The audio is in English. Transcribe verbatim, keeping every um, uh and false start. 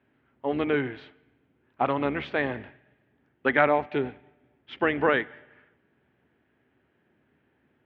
on the news. I don't understand. They got off to spring break.